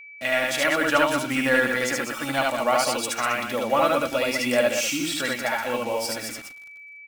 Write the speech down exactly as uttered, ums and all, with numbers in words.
And Chandler Jones would be there to basically clean up when Russell was trying to go. One of the plays, he had a shoestring tackle of Wilson.